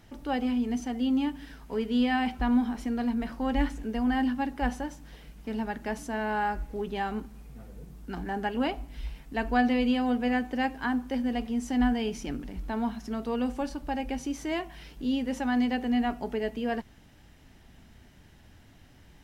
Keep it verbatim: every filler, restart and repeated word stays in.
portuarias, y en esa línea hoy día estamos haciendo las mejoras de una de las barcazas, que es la barcaza Cuyam, no, la Andalue, la cual debería volver al track antes de la quincena de diciembre. Estamos haciendo todos los esfuerzos para que así sea y de esa manera tener operativa la